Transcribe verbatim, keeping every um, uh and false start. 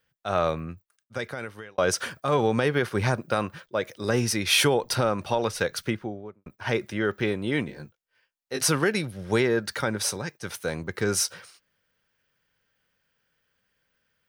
um, they kind of realize, oh, well, maybe if we hadn't done like lazy short-term politics, people wouldn't hate the European Union. It's a really weird kind of selective thing because